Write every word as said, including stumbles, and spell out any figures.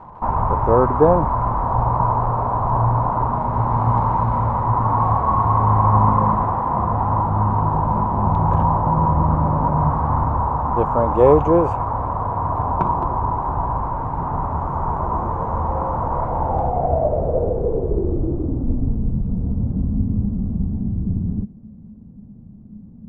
The third bin. Different gauges.